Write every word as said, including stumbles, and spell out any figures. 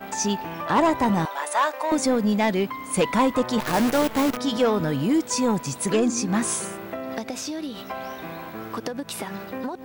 し、新たなマザー工場になる世界的半導体企業の誘致を実現します。私より寿さんもっと